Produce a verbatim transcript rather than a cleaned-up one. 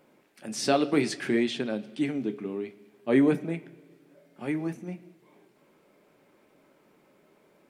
and celebrate His creation and give Him the glory. Are you with me? Are you with me?